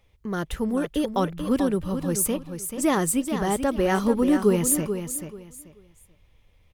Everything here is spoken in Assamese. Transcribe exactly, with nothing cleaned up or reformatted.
মাথো মোৰ এই অদ্ভুত অনুভৱ হৈছে যে আজি কিবা এটা বেয়া হ'বলৈ গৈ আছে।